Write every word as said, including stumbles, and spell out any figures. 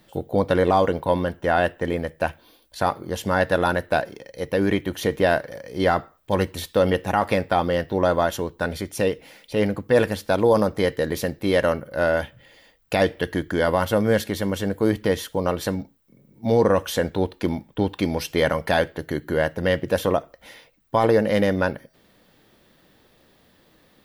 kun kuuntelin Laurin kommenttia, ajattelin, että jos me ajatellaan, että, että yritykset ja, ja poliittiset toimijat rakentaa meidän tulevaisuutta, niin sit se ei, se ei ole niin pelkästään luonnontieteellisen tiedon ö, käyttökykyä, vaan se on myöskin semmoisen niin yhteiskunnallisen murroksen tutkim, tutkimustiedon käyttökykyä, että meidän pitäisi olla paljon enemmän